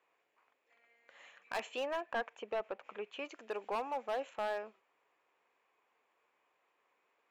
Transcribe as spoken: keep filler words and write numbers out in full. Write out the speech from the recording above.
афина как тебя подключить к другому вай фаю